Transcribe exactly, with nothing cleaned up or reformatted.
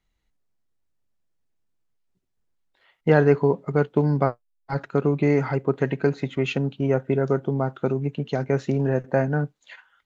यार देखो, अगर तुम बा- बात करोगे हाइपोथेटिकल सिचुएशन की, या फिर अगर तुम बात करोगे कि क्या क्या सीन रहता है ना,